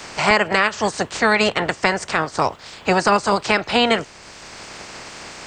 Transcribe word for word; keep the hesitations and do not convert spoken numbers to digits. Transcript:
head of National Security and Defense Council. He was also a campaign advisor